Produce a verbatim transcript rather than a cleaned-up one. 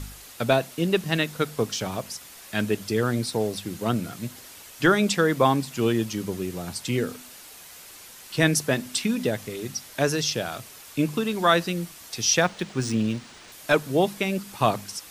about independent cookbook shops and the daring souls who run them during Cherry Bomb's Julia Jubilee last year. Ken spent two decades as a chef, including rising to chef de cuisine at Wolfgang Puck's